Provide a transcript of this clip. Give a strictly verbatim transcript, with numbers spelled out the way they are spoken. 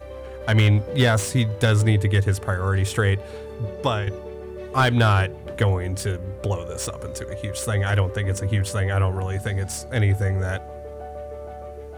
I mean, yes, he does need to get his priorities straight, but I'm not going to blow this up into a huge thing. I don't think it's a huge thing. I don't really think it's anything that